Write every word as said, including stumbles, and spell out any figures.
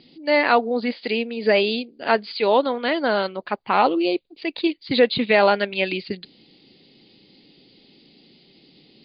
né, alguns streamings aí adicionam, né, na, no catálogo, e aí pode ser que, se já tiver lá na minha lista de